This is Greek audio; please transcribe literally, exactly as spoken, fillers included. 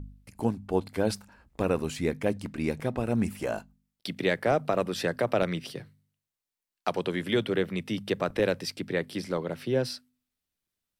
Podcast Παραδοσιακά Κυπριακά Παραμύθια. Κυπριακά Παραδοσιακά Παραμύθια. Από το βιβλίο του ερευνητή και πατέρα της Κυπριακής Λαογραφίας,